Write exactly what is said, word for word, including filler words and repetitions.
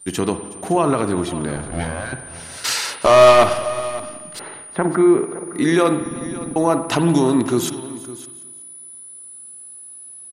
저도 코알라가 되고 싶네요. 네. 아, 참 그 일 년 동안 담근 그 수,